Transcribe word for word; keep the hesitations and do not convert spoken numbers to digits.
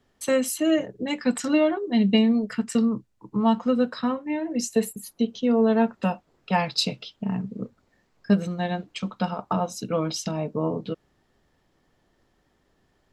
Sesine katılıyorum. Yani benim katılmakla da kalmıyorum. İstatistiki olarak da gerçek. Yani bu kadınların çok daha az rol sahibi olduğu.